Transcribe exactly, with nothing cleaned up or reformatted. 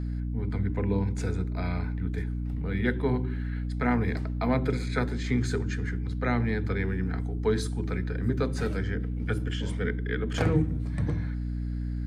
tam vypadlo C Z a Duty. Jako správný amatér začátečník se učím všechno správně, tady vidím nějakou pojistku, tady to je imitace, takže bezpečný směr je dopředu.